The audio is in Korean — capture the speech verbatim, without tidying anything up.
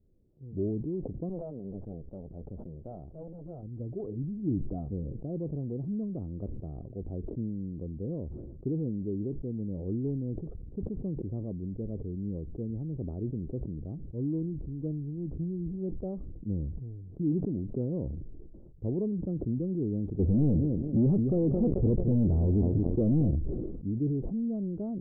모두 국방관 연구소에 있다고 밝혔습니다. 사우나가 안 가고 엘지디에 있다. 네, 사이버 사령부에는 한 명도 안 갔다고 밝힌 건데요. 그래서 이제 이것 때문에 언론의 추측성 기사가 문제가 되니 어쩌니 하면서 말이 좀 있었습니다. 언론이 김관진을 기밀수했다? 네. 음. 이게 좀 웃겨요. 더불어민주당 김병기 의원실에서는 이 학과의 첫 졸업생이 나오기 직전에 이들을 삼 년간